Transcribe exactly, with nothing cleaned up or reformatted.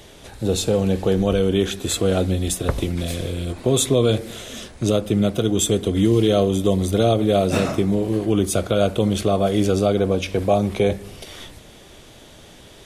za sve one koji moraju riješiti svoje administrativne poslove. Zatim na trgu Svetog Jurija uz Dom zdravlja, zatim ulica Kralja Tomislava iza Zagrebačke banke,